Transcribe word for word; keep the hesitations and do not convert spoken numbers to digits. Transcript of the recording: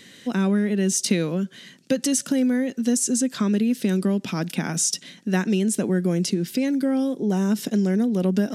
Hour it is too. But disclaimer, this is a comedy fangirl podcast. That means that we're going to fangirl, laugh, and learn a little bit